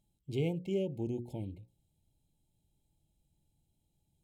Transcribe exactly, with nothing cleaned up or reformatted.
ᱡᱚᱭᱚᱱᱛᱤᱭᱟᱹ ᱵᱩᱨᱩ ᱠᱷᱚᱸᱰ